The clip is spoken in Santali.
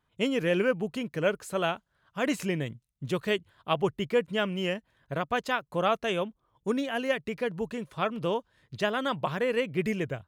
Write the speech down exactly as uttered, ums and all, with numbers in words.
ᱤᱧ ᱨᱮᱞᱣᱮ ᱵᱩᱠᱤᱝ ᱠᱞᱟᱨᱠ ᱥᱟᱞᱟᱜ ᱟᱹᱲᱤᱥ ᱞᱤᱱᱟᱹᱧ ᱡᱚᱠᱷᱮᱡ ᱟᱵᱚ ᱴᱤᱠᱤᱴ ᱧᱟᱢ ᱱᱤᱭᱮ ᱨᱟᱯᱟᱪᱟᱜ ᱠᱚᱨᱟᱣ ᱛᱟᱭᱚᱢ ᱩᱱᱤ ᱟᱞᱮᱭᱟᱜ ᱴᱤᱠᱤᱴ ᱵᱩᱠᱤᱝ ᱯᱷᱚᱨᱢ ᱫᱚ ᱡᱟᱞᱟᱱᱟ ᱵᱟᱦᱨᱮ ᱨᱮᱭ ᱜᱤᱰᱤ ᱞᱮᱫᱟ ᱾